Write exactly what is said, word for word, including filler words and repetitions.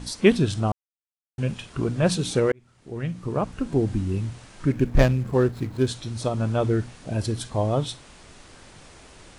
It is not meant to a necessary or incorruptible being to depend for its existence on another as its cause.